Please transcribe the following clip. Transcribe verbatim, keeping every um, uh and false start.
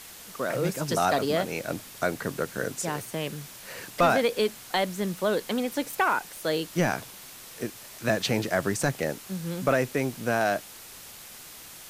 gross I make a to lot study of money it. On, on cryptocurrency. Yeah, same. But it, it ebbs and flows. I mean, it's like stocks. Like yeah, it, that change every second. Mm-hmm. But I think that